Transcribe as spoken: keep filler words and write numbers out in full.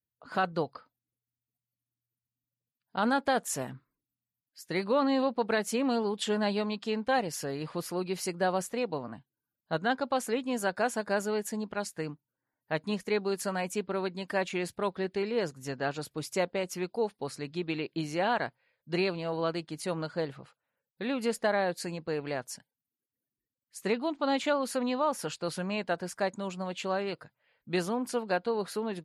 Ходок. Аннотация. Стригон и его побратимы — лучшие наемники Интариса, их услуги всегда востребованы. Однако последний заказ оказывается непростым. От них требуется найти проводника через проклятый лес, где даже спустя пять веков после гибели Изиара, древнего владыки темных эльфов, люди стараются не появляться. Стригон поначалу сомневался, что сумеет отыскать нужного человека, безумцев, готовых сунуть